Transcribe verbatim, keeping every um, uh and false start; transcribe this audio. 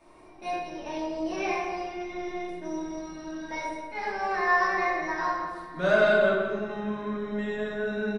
ما